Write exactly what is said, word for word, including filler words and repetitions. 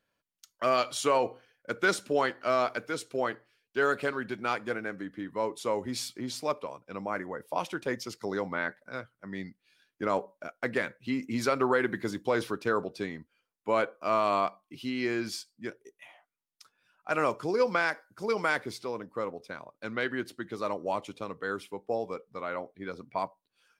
Uh, so at this point, uh, at this point, Derrick Henry did not get an M V P vote, so he's he's slept on in a mighty way. Foster Tate says Khalil Mack. Eh, I mean, you know, again, he he's underrated because he plays for a terrible team, but uh, he is. You know, I don't know. Khalil Mack. Khalil Mack is still an incredible talent, and maybe it's because I don't watch a ton of Bears football that that I don't. He doesn't pop